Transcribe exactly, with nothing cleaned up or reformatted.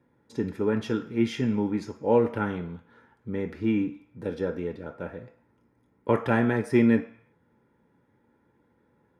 influential Asian movies of all time में भी दर्जा दिया जाता है। और टाइम मैगजीन ने